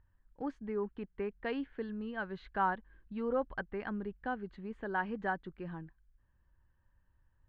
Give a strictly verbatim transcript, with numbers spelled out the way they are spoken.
ਉਸ ਦਿਓ ਕੀਤੇ ਕਈ ਫ਼ਿਲਮੀ ਅਵਿਸ਼ਕਾਰ ਯੂਰਪ ਅਤੇ ਅਮਰੀਕਾ ਵਿੱਚ ਵੀ ਸਲਾਹੇ ਜਾ ਚੁੱਕੇ ਹਨ.